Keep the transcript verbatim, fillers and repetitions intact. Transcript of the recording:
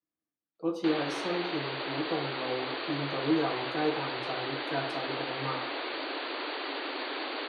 嗰次喺新田古洞路見到有雞蛋仔格仔餅賣